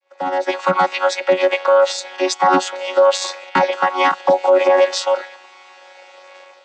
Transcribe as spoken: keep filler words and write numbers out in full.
Portadas de informativos y periódicos de Estados Unidos, Alemania o Corea del Sur.